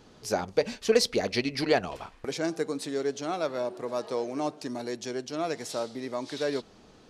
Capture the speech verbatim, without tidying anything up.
zampe sulle spiagge di Giulianova. Il precedente Consiglio regionale aveva approvato un'ottima legge regionale che stabiliva un criterio